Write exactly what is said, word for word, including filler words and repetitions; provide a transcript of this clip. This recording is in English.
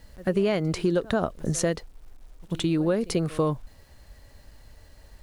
At the end, he looked up and said, "What are you waiting for?"